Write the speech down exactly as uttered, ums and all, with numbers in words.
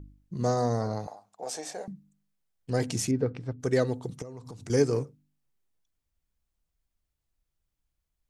más, ¿cómo se dice? Más exquisitos, quizás podríamos comprar unos completos.